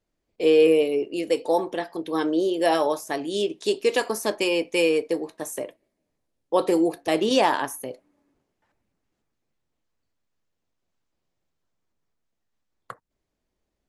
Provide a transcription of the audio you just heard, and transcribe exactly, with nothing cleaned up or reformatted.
Eh, ir de compras con tus amigas o salir. ¿Qué, qué otra cosa te, te, te gusta hacer? ¿O te gustaría hacer?